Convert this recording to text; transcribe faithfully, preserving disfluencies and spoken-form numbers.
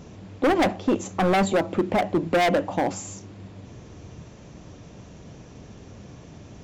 Don't have kids unless you are prepared to bear the cost.